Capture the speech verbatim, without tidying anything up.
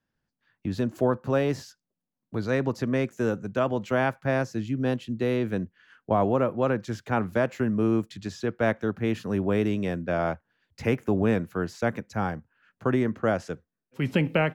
He was in fourth place, was able to make the the double draft pass, as you mentioned, Dave. And wow, what a what a just kind of veteran move to just sit back there patiently waiting and uh, take the win for a second time. Pretty impressive. If we think back